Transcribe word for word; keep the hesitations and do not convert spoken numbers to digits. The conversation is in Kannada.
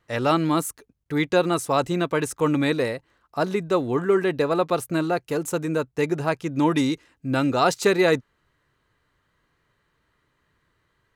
ಎಲಾನ್ ಮಸ್ಕ್ ಟ್ವಿಟರ್ನ ಸ್ವಾಧೀನಪಡಿಸ್ಕೊಂಡ್ಮೇಲೆ ಅಲ್ಲಿದ್ದ ಒಳ್ಳೊಳ್ಳೆ ಡೆವಲಪರ್ಸ್ನೆಲ್ಲ ಕೆಲ್ಸದಿಂದ ತೆಗ್ದ್ಹಾಕಿದ್ ನೋಡಿ ನಂಗ್ ಆಶ್ಚರ್ಯ ಆಯ್ತು.